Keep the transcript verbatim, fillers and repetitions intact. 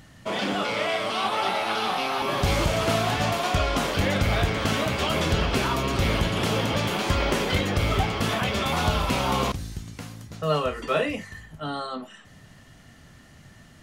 Hello everybody. Um,